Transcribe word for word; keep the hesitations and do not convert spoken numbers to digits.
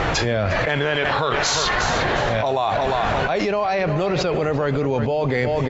Yeah. And then it hurts yeah. a lot. A lot. I, you know, I have noticed that whenever I go to a ball game,